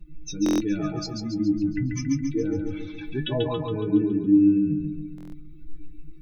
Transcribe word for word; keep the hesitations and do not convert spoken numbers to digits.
Das heißt, wer aus diesem Typ, der wird auch